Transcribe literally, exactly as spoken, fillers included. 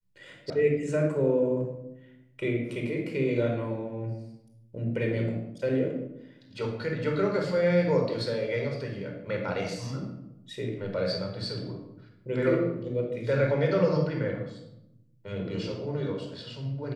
Sé que sacó, que, que, que, que ganó un premio cuando salió. Yo, cre- yo creo que fue GOTY, o sea, Game of the Year, me parece, Ajá. Sí, me parece, no estoy seguro. creo que Pero fue Gotti, te sí. recomiendo los dos primeros, eh, BioShock uno y dos, esos son